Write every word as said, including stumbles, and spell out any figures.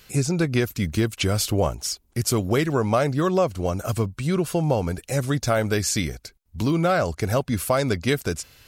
isn't a gift you give just once. It's a way to remind your loved one of a beautiful moment every time they see it. Blue Nile can help you find the gift that's...